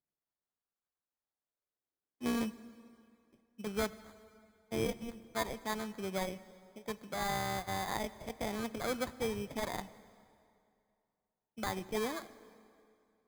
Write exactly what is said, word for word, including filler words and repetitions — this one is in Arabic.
إمم، بالضبط. هي دي الفرق فعلًا في البداية، أنت بتبقى أ أنت أنا في الأول رُحت الشارقة. بعد كده